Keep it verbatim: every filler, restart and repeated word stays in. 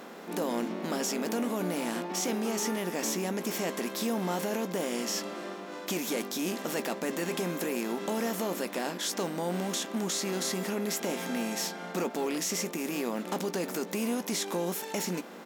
Τον, μαζί με τον γονέα, σε μια συνεργασία με τη θεατρική ομάδα Ροντές. Κυριακή δεκαπέντε Δεκεμβρίου, ώρα δώδεκα, στο Μόμους Μουσείο Σύγχρονης Τέχνης. Προπόληση εισιτηρίων από το εκδοτήριο της ΚΟΘ Εθνική.